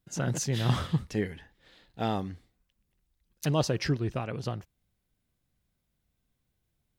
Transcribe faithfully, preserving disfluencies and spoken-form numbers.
sense, you know, dude. Um, unless I truly thought it was on.